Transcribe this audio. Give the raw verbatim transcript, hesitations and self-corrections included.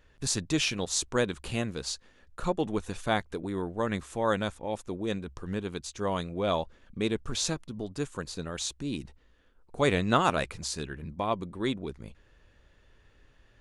This additional spread of canvas, coupled with the fact that we were running far enough off the wind to permit of its drawing well, made a perceptible difference in our speed. Quite a knot, I considered, and Bob agreed with me.